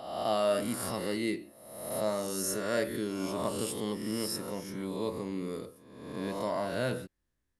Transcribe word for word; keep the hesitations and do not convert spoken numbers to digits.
Ah, il travaillait. Ah, c'est vrai que je partage ton opinion, c'est quand tu le vois comme euh, étant un rêve.